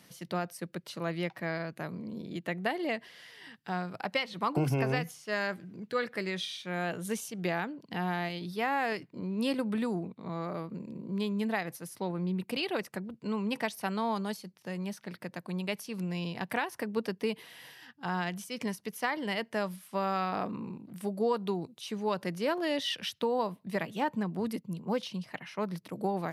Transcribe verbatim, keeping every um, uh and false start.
ситуацию под человека там, и так далее. Опять же, могу угу. сказать только лишь за себя. Я не люблю, мне не нравится слово «мимикрировать». Как будто, ну, мне кажется, оно носит несколько такой негативный окрас, как будто ты действительно специально это в, в угоду чего-то делаешь, что, вероятно, будет не очень хорошо для другого